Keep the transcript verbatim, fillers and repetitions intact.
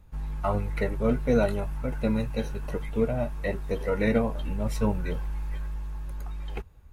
Aunque el golpe dañó fuertemente su estructura, el petrolero no se hundió.